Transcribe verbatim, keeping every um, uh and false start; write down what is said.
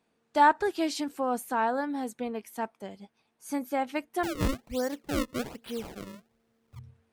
The application for asylum has been accepted, since their victim is politically persecuted.